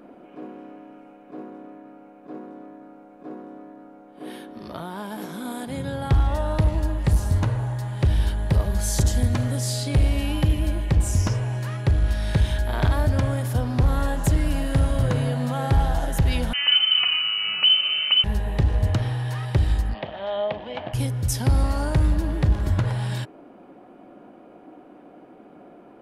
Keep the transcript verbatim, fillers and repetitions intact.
My honey lost, ghost in the sheets. I know if I'm on to you, you must be home. A wicked tongue.